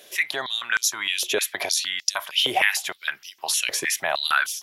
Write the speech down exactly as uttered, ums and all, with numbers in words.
I think your mom knows who he is just because he definitely he has to have been People's Sexiest Man Alive.